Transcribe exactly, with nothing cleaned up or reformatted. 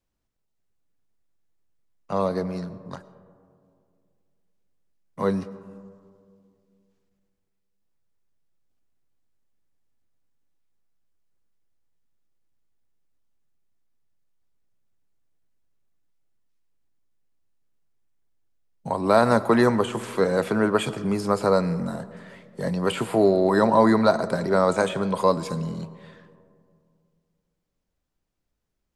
اه جميل والله. قول لي. والله انا كل يوم بشوف فيلم الباشا تلميذ مثلا، يعني بشوفه يوم او يوم لا تقريبا، ما بزهقش منه خالص يعني.